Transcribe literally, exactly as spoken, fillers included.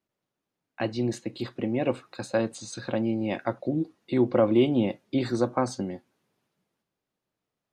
Один из таких примеров касается сохранения акул и управления их запасами.